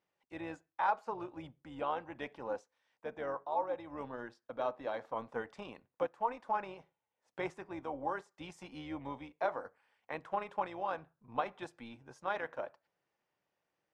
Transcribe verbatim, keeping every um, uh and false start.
It is absolutely beyond ridiculous that there are already rumors about the iPhone thirteen. But twenty twenty is basically the worst D C E U movie ever, and twenty twenty-one might just be the Snyder Cut.